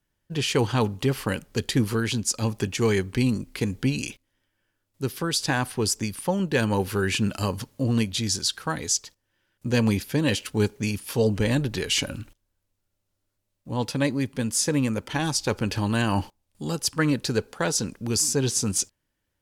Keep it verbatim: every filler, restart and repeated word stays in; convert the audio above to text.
to show how different the two versions of The Joy of Being can be. The first half was the phone demo version of Only Jesus Christ. Then we finished with the full band edition. Well, tonight we've been sitting in the past up until now. Let's bring it to the present with Citizens.